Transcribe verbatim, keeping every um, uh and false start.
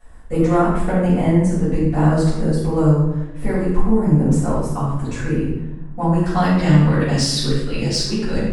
They dropped from the ends of the big boughs to those below, fairly pouring themselves off the tree, while we climbed downward as swiftly as we could.